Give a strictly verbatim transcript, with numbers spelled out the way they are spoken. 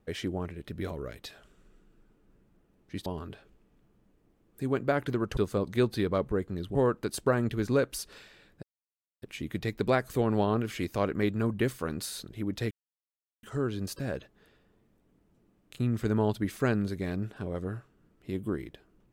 She wanted it to be all right. She's fond. He went back to the retort, still felt guilty about breaking his word that sprang to his lips, that she could take the blackthorn wand if she thought it made no difference, and he would take hers instead. Keen for them all to be friends again, however, he agreed.